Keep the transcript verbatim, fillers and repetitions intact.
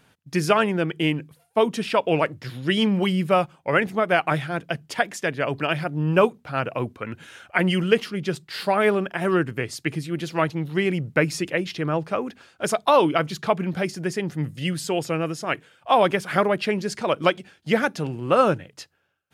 designing them in Photoshop or like Dreamweaver or anything like that. I had a text editor open. I had Notepad open. And you literally just trial and errored this because you were just writing really basic H T M L code. It's like, oh, I've just copied and pasted this in from view source on another site. Oh, I guess, how do I change this color? Like, you had to learn it.